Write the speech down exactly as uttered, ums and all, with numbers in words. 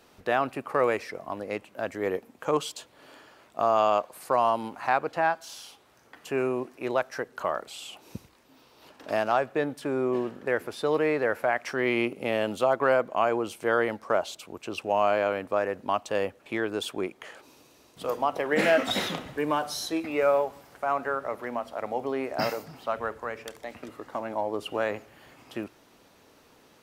down to Croatia on the Adriatic coast, uh, from habitats to electric cars. And I've been to their facility, their factory in Zagreb. I was very impressed, which is why I invited Mate here this week. So Mate Rimac, Rimac's C E O, founder of Rimac Automobili out of Zagreb, Croatia. Thank you for coming all this way to